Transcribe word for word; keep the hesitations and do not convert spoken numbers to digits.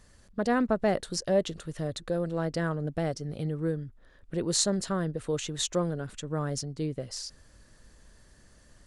Madame Babette was urgent with her to go and lie down on the bed in the inner room, but it was some time before she was strong enough to rise and do this.